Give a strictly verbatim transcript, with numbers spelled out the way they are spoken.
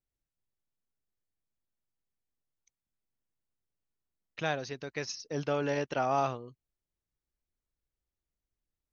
Claro, siento que es el doble de trabajo.